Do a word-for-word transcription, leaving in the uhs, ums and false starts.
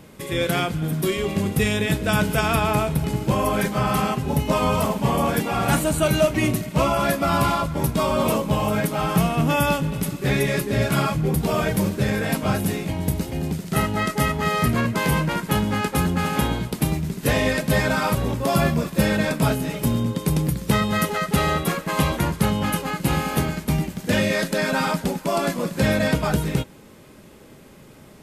Será pukuyu mutere tata. Boy ma puko, boy ma. Nasa solobi. Boy ma puko, boy ma. Teye tera puko mutere basi. Teye tera puko mutere basi. Teye tera puko mutere basi.